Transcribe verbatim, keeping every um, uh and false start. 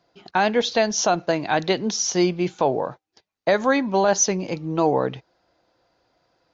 I understand something I didn't see before. Every blessing ignored.